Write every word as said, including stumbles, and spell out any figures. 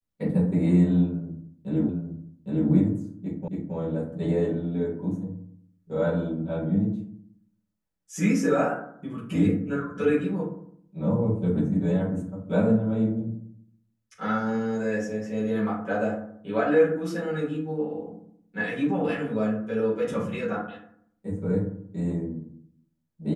¿Cachaste el, el, el Wirtz, que es como, que es como la estrella del Leverkusen, que va al, al Múnich? Sí, se va. ¿Y por Sí, qué? ¿No le gustó el equipo? no, porque al principio tenían mucha más plata en el Bayern Múnich. Ah, debe ser, sí, tiene más plata. Igual Leverkusen es un equipo, un equipo bueno igual, pero pecho frío también. Eso es. eh,